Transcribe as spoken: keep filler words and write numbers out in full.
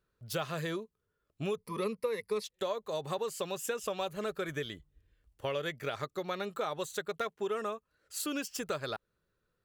ଯାହାହେଉ, ମୁଁ ତୁରନ୍ତ ଏକ ଷ୍ଟକ୍ ଅଭାବ ସମସ୍ୟା ସମାଧାନ କରିଦେଲି, ଫଳରେ ଗ୍ରାହକମାନଙ୍କ ଆବଶ୍ୟକତା ପୂରଣ ସୁନିଶ୍ଚିତ ହେଲା।